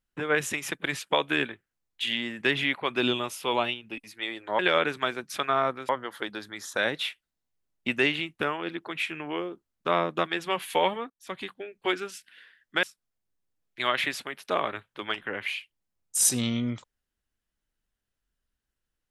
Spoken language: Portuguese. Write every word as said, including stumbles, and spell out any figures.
Deu a essência principal dele. De, desde quando ele lançou lá em dois mil e nove, melhores, mais adicionadas, óbvio, foi em dois mil e sete. E desde então ele continua da, da mesma forma, só que com coisas. Mas eu acho isso muito da hora, do Minecraft. Sim,